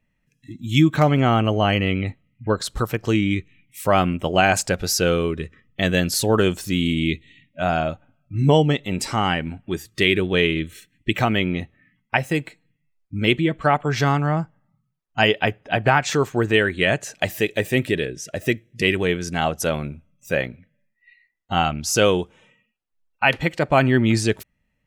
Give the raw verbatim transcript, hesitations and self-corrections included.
you coming on aligning works perfectly from the last episode, and then sort of the uh, moment in time with Data Wave becoming, I think, maybe a proper genre. I, I I'm not sure if we're there yet. I think I think it is. I think Data Wave is now its own thing. Um, so I picked up on your music